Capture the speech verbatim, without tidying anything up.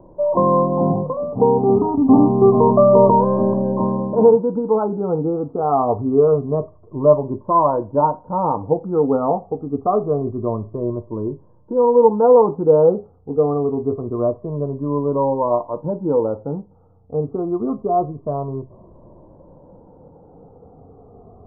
Hey, good people, how you doing? David Taub here, next level guitar dot com. Hope you're well. Hope your guitar journeys are going famously. Feeling a little mellow today. We'll go in a little different direction. Going to do a little uh, arpeggio lesson and show you a real jazzy sounding